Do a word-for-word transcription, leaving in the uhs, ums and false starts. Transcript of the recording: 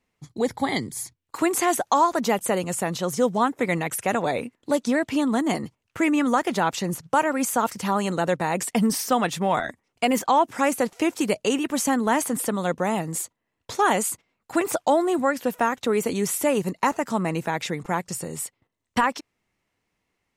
with Quince. Quince has all the jet-setting essentials you'll want for your next getaway, like European linen, premium luggage options, buttery soft Italian leather bags, and so much more. And is all priced at fifty to eighty percent less than similar brands. Plus, Quince only works with factories that use safe and ethical manufacturing practices. Pack